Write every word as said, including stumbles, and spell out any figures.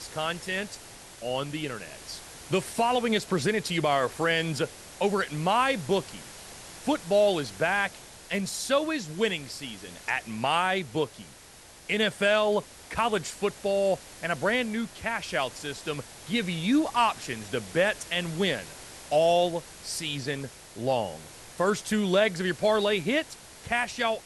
content on the internet. The following is presented to you by our friends over at MyBookie. Football is back, and so is winning season at MyBookie. N F L, college football, and a brand new cash-out system give you options to bet and win all season long. First two legs of your parlay hit, cash out